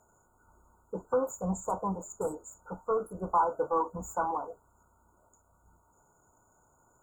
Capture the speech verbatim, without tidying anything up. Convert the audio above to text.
The first and second estates preferred to divide the vote in some way.